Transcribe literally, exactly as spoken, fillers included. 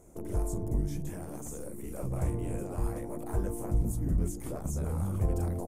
Platz und Brüschi Terrasse, wieder bei mir daheim und alle fanden's übelst klasse. Am Mittag noch